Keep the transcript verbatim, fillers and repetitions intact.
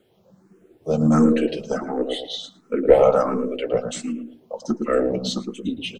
They mounted their horses, they rode on in the direction of the pyramids of Egypt.